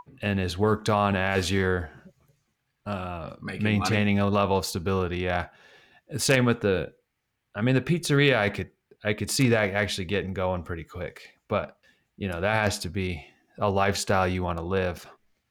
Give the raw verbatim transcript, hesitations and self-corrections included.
and is worked on as you're uh, maintaining money. A level of stability. Yeah. Same with the, I mean, the pizzeria, I could, I could see that actually getting going pretty quick, but you know, that has to be a lifestyle you want to live.